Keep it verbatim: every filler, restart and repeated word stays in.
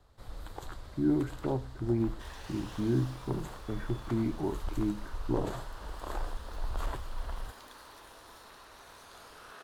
Pure soft wheat is used for specialty or cake flour.